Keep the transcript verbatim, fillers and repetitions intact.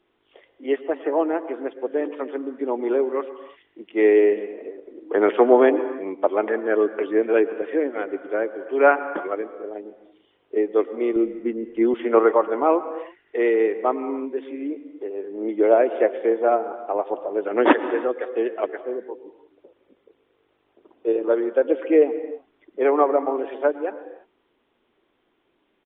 I aquesta segona, que és més potent, són cent vint-i-nou mil euros i que en el seu moment, parlant amb el president de la Diputació i amb la diputada de Cultura, parlarem de l'any dos mil vint-i-u, si no recorde mal, vam decidir millorar aquest accés a la fortalesa, no aquest accés al castell de Poquí. La veritat és que era una obra molt necessària.